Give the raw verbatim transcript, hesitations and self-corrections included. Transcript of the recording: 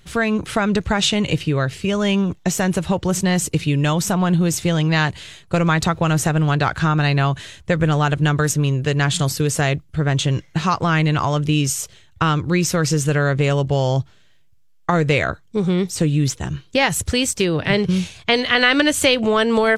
suffering from depression, if you are feeling a sense of hopelessness, if you know someone who is feeling that, go to my talk ten seventy-one dot com. And I know there have been a lot of numbers. I mean, the National Suicide Prevention Hotline and all of these um, resources that are available are there. Mm-hmm. So use them. Yes, please do. And mm-hmm. and and I'm going to say one more